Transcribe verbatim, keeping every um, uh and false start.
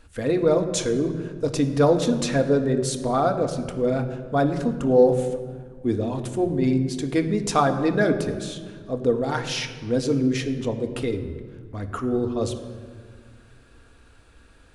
Very well, too, that indulgent heaven inspired, as it were, my little dwarf with artful means to give me timely notice of the rash resolutions of the king, my cruel husband.